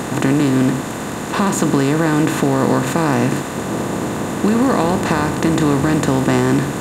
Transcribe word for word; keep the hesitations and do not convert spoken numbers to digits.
afternoon, possibly around four or five. We were all packed into a rental van,